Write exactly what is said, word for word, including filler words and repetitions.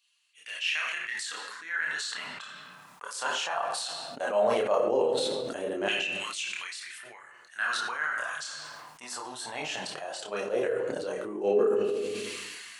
That shout had been so clear and distinct. But such shouts, not only about wolves, I had imagined once or twice before, and I was aware of that. These hallucinations passed away later as I grew older.